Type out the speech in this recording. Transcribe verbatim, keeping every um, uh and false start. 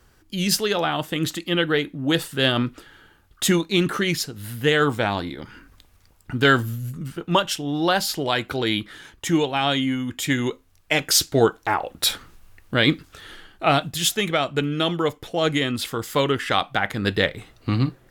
easily allow things to integrate with them to increase their value. They're v- much less likely to allow you to export out, right? Uh, just think about the number of plugins for Photoshop back in the day. Mm-hmm.